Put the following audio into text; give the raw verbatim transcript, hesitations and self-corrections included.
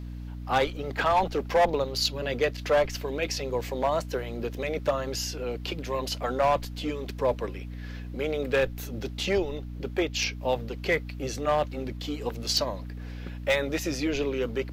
I encounter problems when I get tracks for mixing or for mastering that many times uh, kick drums are not tuned properly, meaning that the tune, the pitch of the kick is not in the key of the song, and this is usually a big